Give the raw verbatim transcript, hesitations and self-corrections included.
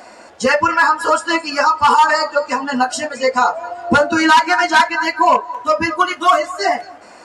जयपुर में हम सोचते हैं कि यहाँ पहाड़ है जो कि हमने नक्शे में देखा, परंतु इलाके में जाके देखो तो बिल्कुल ही दो हिस्से हैं।